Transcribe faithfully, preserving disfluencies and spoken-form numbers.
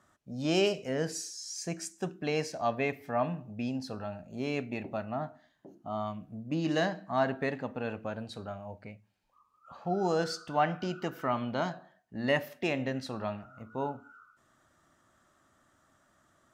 A is sixth place away from B ன்னு சொல்றாங்க. A எப்படி இருப்பார்னா B ல ஆறு பேருக்கு அப்புறம் இருப்பாருன்னு சொல்றாங்க. Okay. Who is twentieth from the left end ன்னு சொல்றாங்க. இப்போ